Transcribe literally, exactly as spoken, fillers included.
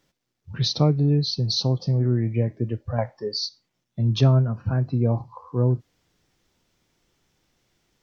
Christodoulus insultingly rejected the practice, and John of Antioch wrote